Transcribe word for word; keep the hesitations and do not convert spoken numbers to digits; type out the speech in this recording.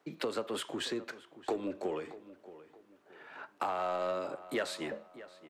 to za to zkusit komukoli. A jasně,